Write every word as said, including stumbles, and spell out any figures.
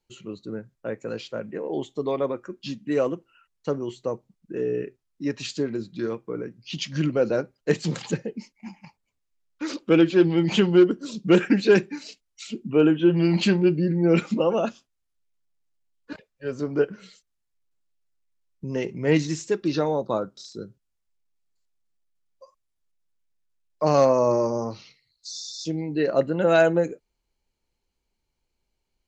değil mi arkadaşlar diye. O usta da ona bakıp ciddiye alıp tabii ustam e, yetiştiririz diyor böyle hiç gülmeden etmeden. Böyle bir şey mümkün mü? Böyle bir şey böyle bir şey mümkün mü bilmiyorum ama gözümde ne? Mecliste pijama partisi. Aa, şimdi adını vermek